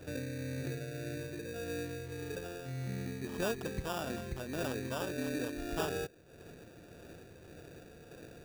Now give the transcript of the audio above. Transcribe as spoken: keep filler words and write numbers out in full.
The show comprised primarily live music.